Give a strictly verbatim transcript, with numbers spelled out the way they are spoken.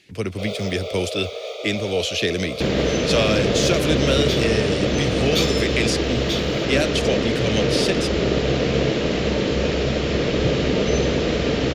på det på videoen, vi har postet inde på vores sociale medier. Så øh, surf lidt med. Øh, vi håber, du vil elske den. Jeg tror, vi kommer selv